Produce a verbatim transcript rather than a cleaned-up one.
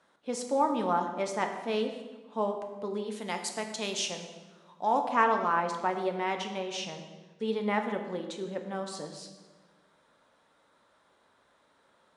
His formula is that faith, hope, belief, and expectation, all catalyzed by the imagination, lead inevitably to hypnosis.